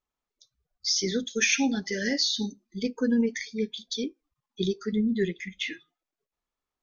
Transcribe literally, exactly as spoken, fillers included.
Ses autres champs d'intérêt sont l'économétrie appliquée et l'économie de la culture.